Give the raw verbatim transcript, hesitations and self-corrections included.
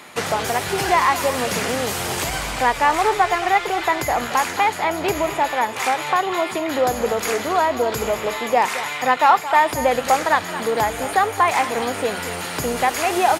kontrak hingga akhir musim ini. Raka merupakan rekrutan keempat P S M di bursa transfer paruh musim dua ribu dua puluh dua dua ribu dua puluh tiga. Raka Okta sudah dikontrak durasi sampai akhir musim. Singkat media